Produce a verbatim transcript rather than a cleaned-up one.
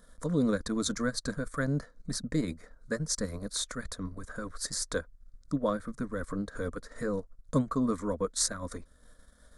The following letter was addressed to her friend Miss Bigg, then staying at Streatham with her sister, the wife of the Reverend Herbert Hill, uncle of Robert Southey.